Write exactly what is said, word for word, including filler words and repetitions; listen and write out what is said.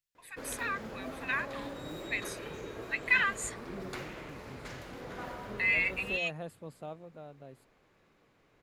Foi de saco. Eu falei, ah, não, penso lá em casa. É, Você e... é responsável da, da escola?